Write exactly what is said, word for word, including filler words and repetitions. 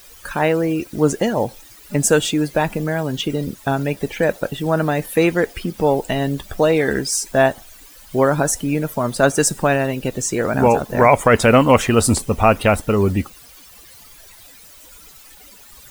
Kylie was ill. And so she was back in Maryland. She didn't uh, make the trip, but she's one of my favorite people and players that wore a Husky uniform. So I was disappointed I didn't get to see her when well, I was out there. Ralph writes, I don't know if she listens to the podcast, but it would be